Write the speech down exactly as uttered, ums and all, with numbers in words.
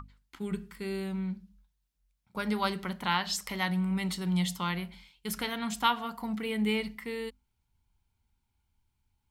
porque quando eu olho para trás, se calhar em momentos da minha história, eu se calhar não estava a compreender que